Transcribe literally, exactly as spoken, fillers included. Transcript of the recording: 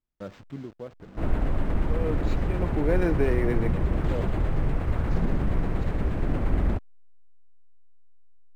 Si tú lo jugaste, ¿no? No, sí, yo lo jugué desde, desde que